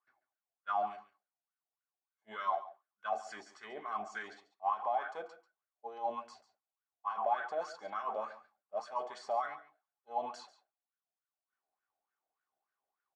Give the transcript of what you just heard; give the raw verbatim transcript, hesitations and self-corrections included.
dann für das System an sich arbeitet und arbeitest, genau, das, das wollte ich sagen, und